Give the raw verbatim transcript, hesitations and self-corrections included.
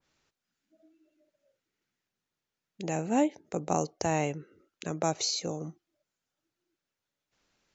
давай поболтаем обо всем